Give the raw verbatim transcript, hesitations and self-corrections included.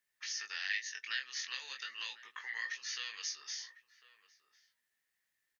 subsidized at levels lower than local commercial services.